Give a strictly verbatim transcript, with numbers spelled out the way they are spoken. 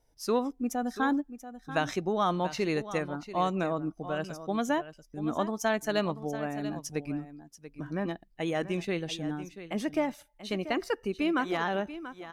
עיצוב מצד אחד, והחיבור העמוק שלי לטבע, מאוד מאוד מחוברת לתחום הזה, ומאוד רוצה לצלם עבור מעצבי גינות. היעדים שלי לשנה. איזה כיף. שניתן קצת טיפים, מה את אומרת?